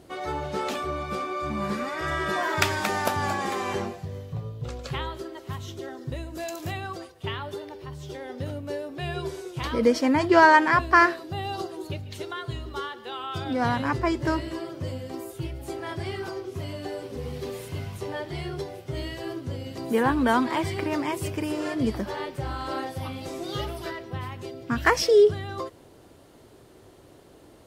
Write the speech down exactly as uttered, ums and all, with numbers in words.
Dede Shena jualan apa? Jualan apa itu? Bilang dong, es krim, es krim gitu. Makasih.